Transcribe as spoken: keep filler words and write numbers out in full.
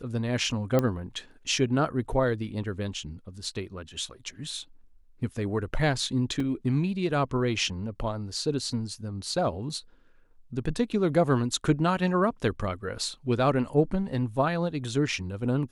of the national government should not require the intervention of the state legislatures. If they were to pass into immediate operation upon the citizens themselves, the particular governments could not interrupt their progress without an open and violent exertion of an